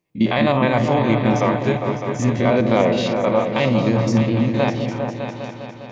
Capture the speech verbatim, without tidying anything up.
Wie einer meiner Vorredner sagte, sind wir alle gleich, aber einige sind eben gleich.